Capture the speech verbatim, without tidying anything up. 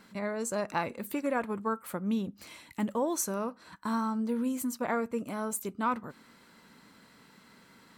areas I, I figured out would work for me, and also um, the reasons why everything else did not work.